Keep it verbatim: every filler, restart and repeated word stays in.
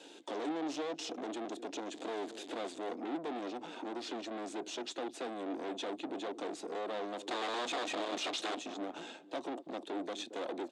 Kolejną rzecz, będziemy rozpoczynać projekt tras w Ludomierzu. Ruszyliśmy z przekształceniem działki, bo działka jest realna w tym momencie, musimy ją przekształcić na taką, na której da się te obiekty